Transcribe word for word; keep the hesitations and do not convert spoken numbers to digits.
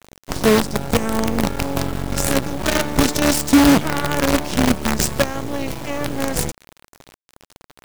closed it down. He said the rent was just too high to keep his family in this